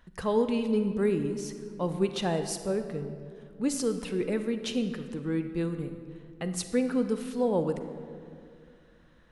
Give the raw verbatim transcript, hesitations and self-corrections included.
The cold evening breeze, of which I have spoken, whistled through every chink of the rude building, and sprinkled the floor with